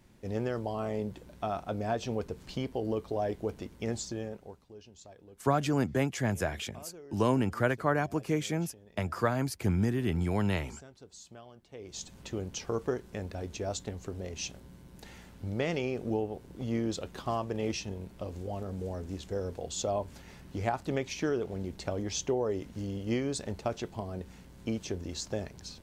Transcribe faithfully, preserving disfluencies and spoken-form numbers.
and in their mind uh, imagine what the people look like, what the incident or collision site looks like. Fraudulent bank transactions, loan and credit card applications, and crimes committed in your name. Sense of smell and taste to interpret and digest information. Many will use a combination of one or more of these variables. So you have to make sure that when you tell your story, you use and touch upon each of these things.